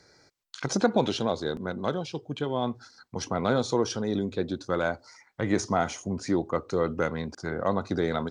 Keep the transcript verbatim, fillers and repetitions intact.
Hát szerintem pontosan azért, mert nagyon sok kutya van, most már nagyon szorosan élünk együtt vele, egész más funkciókat tölt be, mint annak idején,